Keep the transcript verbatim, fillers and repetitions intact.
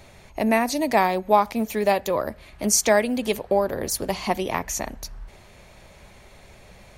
Imagine a guy walking through that door and starting to give orders with a heavy accent.